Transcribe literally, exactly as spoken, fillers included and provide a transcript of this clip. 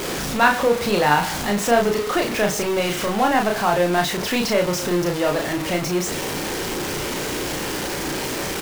mackerel pilaf, and serve with a quick dressing made from one avocado mashed with three tablespoons of yogurt and plenty of